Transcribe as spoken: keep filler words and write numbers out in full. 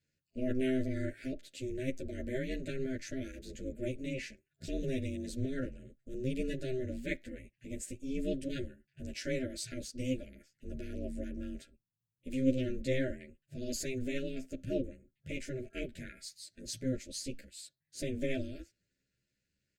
Lord Nerevar helped to unite the barbarian Dunmer tribes into a great nation, culminating in his martyrdom when leading the Dunmer to victory against the evil Dwemer and the traitorous House Dagoth in the Battle of Red Mountain. If you would learn daring, follow Saint Veloth the Pilgrim, patron of outcasts and spiritual seekers. Saint Veloth